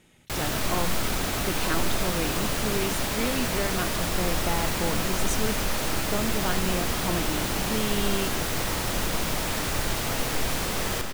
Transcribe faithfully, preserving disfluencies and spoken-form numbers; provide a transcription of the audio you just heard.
of the Count Orine, who is really very much a very bad boy. He's a sort of Don Giovanni of comedy. He